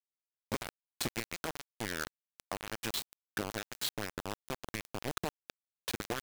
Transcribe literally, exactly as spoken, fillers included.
to get here, I want to just go ahead and explain real quickly. Welcome to the Word